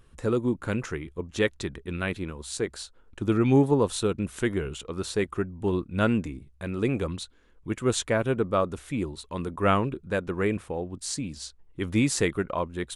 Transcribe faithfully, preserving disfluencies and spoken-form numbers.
Telugu country objected in nineteen oh six to the removal of certain figures of the sacred bull Nandi and lingams which were scattered about the fields on the ground that the rainfall would cease if these sacred objects